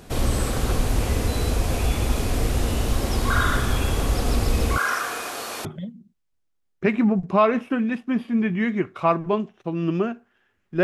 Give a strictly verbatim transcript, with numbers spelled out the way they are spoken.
Peki bu Paris Sözleşmesi'nde diyor ki karbon salınımı